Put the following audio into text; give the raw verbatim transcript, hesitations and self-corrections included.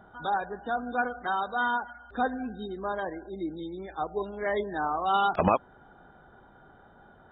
ba da tangarɗa ba, kan marar ilimi abun rainawa.